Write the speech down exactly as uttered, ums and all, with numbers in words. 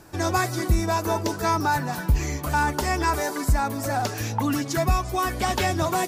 No bachiliba go mukamala. Atenga bebuzabuza. Buliche bakwata geno ba